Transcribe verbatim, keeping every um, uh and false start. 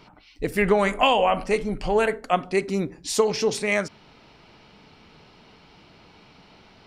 If you're going, oh, I'm taking politic, I'm taking social stands.